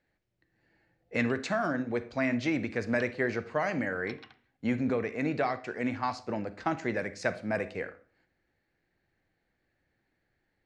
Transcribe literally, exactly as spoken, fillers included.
In return, with Plan G, because Medicare is your primary, you can go to any doctor, any hospital in the country that accepts Medicare.